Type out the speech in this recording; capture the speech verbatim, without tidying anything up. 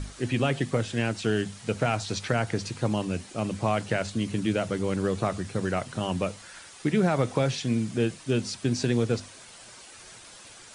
if you'd like your question answered, the fastest track is to come on the on the podcast, and you can do that by going to real talk recovery dot com. But we do have a question that, that's been sitting with us